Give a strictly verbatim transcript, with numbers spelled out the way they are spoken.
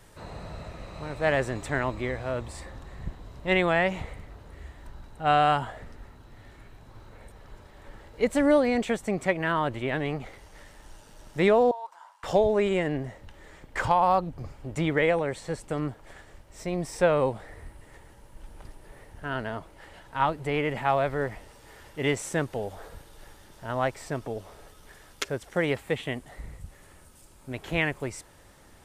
I wonder if that has internal gear hubs. Anyway, uh, it's a really interesting technology. I mean, the old pulley and cog derailleur system seems so, I don't know, outdated. However, it is simple. I like simple. So it's pretty efficient, mechanically speaking.